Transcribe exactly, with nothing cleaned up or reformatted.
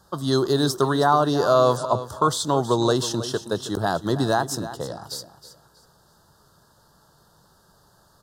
of you, it is the reality of a personal relationship that you have. Maybe that's in chaos.